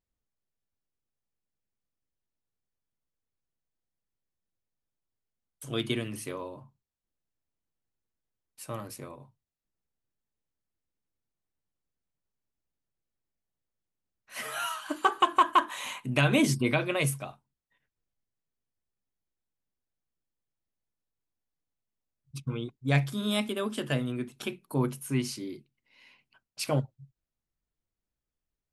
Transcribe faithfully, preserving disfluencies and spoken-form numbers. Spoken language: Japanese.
置いてるんですよ。そうなんですよ。ダメージでかくないですか？しかも夜勤明けで起きたタイミングって結構きついし、しかも